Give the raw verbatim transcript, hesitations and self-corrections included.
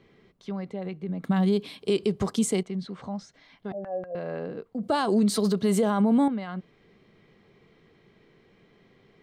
qui ont été avec des mecs mariés et, et pour qui ça a été une souffrance ouais. euh, ou pas, ou une source de plaisir à un moment, mais un